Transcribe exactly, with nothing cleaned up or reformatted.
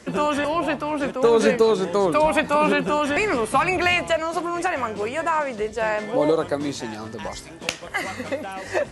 Жетон, жетon, жетon, жетon, жетon, жетon, жетon, жетon. Io non so l'inglese, cioè non so pronunciare manco io, Davide, cioè... Oh, allora cammi insegnante, basta.